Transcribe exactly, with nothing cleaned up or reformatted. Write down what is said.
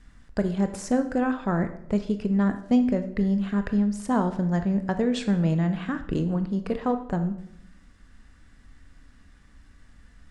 But he had so good a heart that he could not think of being happy himself and letting others remain unhappy when he could help them.